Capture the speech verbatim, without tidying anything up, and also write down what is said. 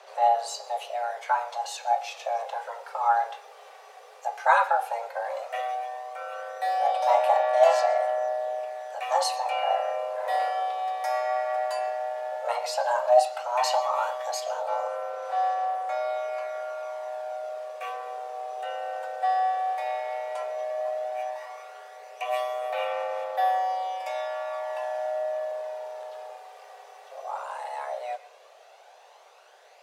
as if you were trying to switch to a different chord. The proper fingering would make it easy. The misfingering makes it at least possible at this level.